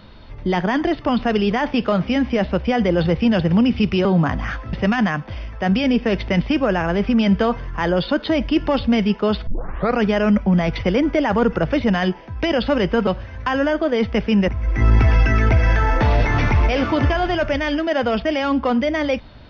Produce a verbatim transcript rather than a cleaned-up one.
La gran responsabilidad y conciencia social de los vecinos del municipio humana. Esta semana también hizo extensivo el agradecimiento a los ocho equipos médicos que desarrollaron una excelente labor profesional, pero sobre todo a lo largo de este fin de semana. El juzgado de lo penal número dos de León condena al